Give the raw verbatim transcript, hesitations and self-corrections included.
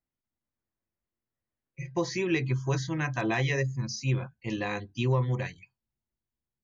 Es posible que fuese una atalaya defensiva en la antigua muralla.